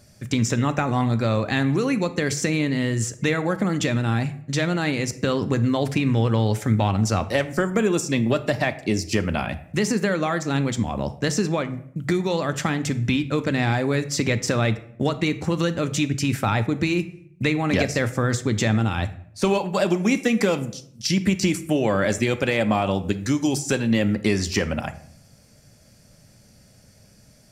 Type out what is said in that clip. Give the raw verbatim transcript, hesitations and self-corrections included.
fifteen, so not that long ago. And really what they're saying is they are working on Gemini. Gemini is built with multimodal from bottoms up. And for everybody listening, what the heck is Gemini? This is their large language model. This is what Google are trying to beat OpenAI with to get to like what the equivalent of G P T five would be. They want to yes. get there first with Gemini. So what, when we think of G P T four as the OpenAI model, the Google synonym is Gemini.